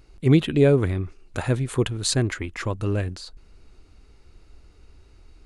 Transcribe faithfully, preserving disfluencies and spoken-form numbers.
Immediately over him, the heavy foot of a sentry trod the leads.